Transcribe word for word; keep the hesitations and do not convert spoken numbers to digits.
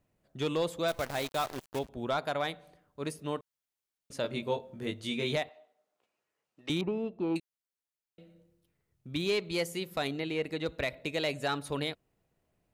जो लॉस हुआ है पढ़ाई का उसको पूरा करवाएं और इस नोट सभी को भेजी गई है। डीडी के बीए बीएससी फाइनल ईयर के जो प्रैक्टिकल एग्जाम्स होने